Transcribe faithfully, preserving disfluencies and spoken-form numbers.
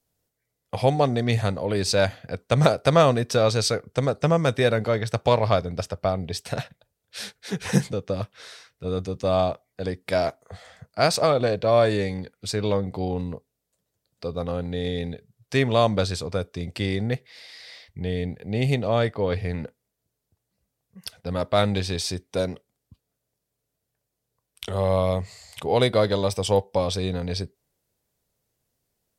homman nimihän oli se, että tämä, tämä on itse asiassa, tämä, tämän mä tiedän kaikesta parhaiten tästä bändistä. tota, tota, tota, elikkä As I Lay Dying silloin, kun tota noin niin, Team Lambesis otettiin kiinni, niin niihin aikoihin tämä bändi siis sitten, uh, kun oli kaikenlaista soppaa siinä, niin sitten